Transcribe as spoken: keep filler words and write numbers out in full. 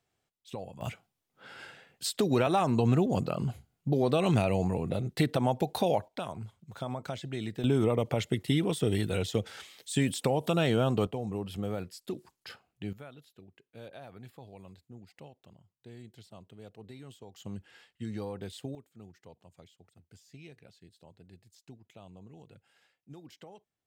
slavar. Stora landområden, båda de här områden. Tittar man på kartan kan man kanske bli lite lurad av perspektiv och så vidare. Så sydstaterna är ju ändå ett område som är väldigt stort. Det är väldigt stort, eh, även i förhållande till nordstaterna. Det är intressant att veta. Och det är ju en sak som ju gör det svårt för nordstaterna faktiskt också att besegra sydstaten. Det är ett stort landområde. Nordstat